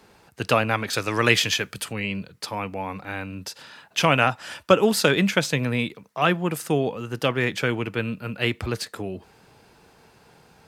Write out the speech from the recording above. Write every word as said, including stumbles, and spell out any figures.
the dynamics of the relationship between Taiwan and China. But also, interestingly, I would have thought that the W H O would have been an apolitical